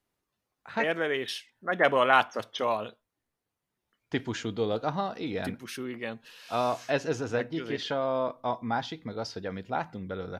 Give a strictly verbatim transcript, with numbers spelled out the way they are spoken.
hát, érvelés, nagyjából a látszatcsal típusú dolog. Aha, igen. Típusú, igen. A, ez, ez az egyik, és a, a másik meg az, hogy amit láttunk belőle